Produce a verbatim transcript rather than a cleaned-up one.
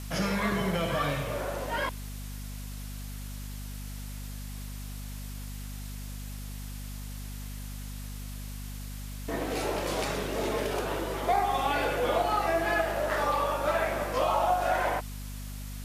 Vergnügen dabei.